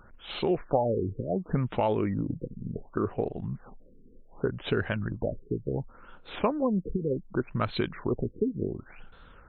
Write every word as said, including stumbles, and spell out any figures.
"So far as I can follow you, Mister Holmes," said Sir Henry Baskerville, "someone put out this message with a cable."